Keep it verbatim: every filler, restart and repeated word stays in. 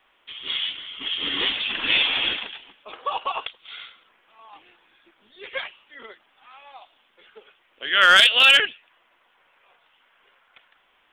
Yes, dude! Are you alright, Leonard?